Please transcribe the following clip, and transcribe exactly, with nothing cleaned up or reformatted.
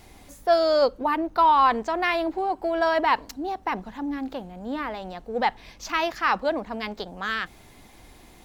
สึกวันก่อนเจ้านายยังพูดกับกูเลยแบบเนี่ยแปมเขาทำงานเก่งนะเนี่ยอะไรเงี้ยกูแบบใช่ค่ะเพื่อนหนูทำงานเก่งมาก